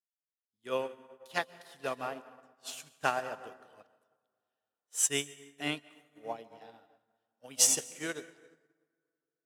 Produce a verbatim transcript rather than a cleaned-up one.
Il y a quatre kilomètres sous terre de grotte. C'est incroyable. On y circule